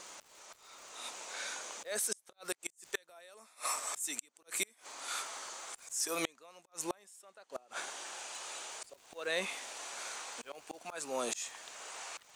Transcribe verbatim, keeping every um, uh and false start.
Essa estrada aqui, se pegar ela, seguir por aqui, se eu não me engano, vai lá em Santa Clara. Só que, porém, já é um pouco mais longe.